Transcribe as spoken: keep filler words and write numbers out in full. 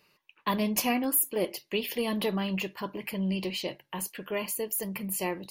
An internal split briefly undermined Republican leadership as progressives and conservatives